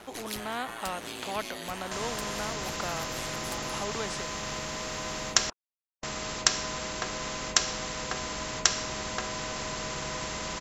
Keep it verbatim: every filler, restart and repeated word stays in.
ఉన్న ఆ థాట్ మనలో ఉన్న ఒక హౌ డు ఐ సే